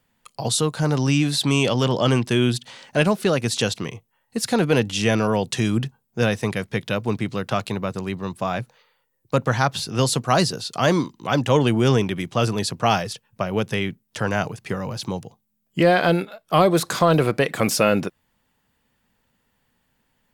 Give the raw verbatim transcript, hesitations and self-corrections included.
also kind of leaves me a little unenthused, and I don't feel like it's just me. It's kind of been a general tude that I think I've picked up when people are talking about the Librem five. But perhaps they'll surprise us. I'm I'm totally willing to be pleasantly surprised by what they turn out with PureOS Mobile. Yeah, and I was kind of a bit concerned that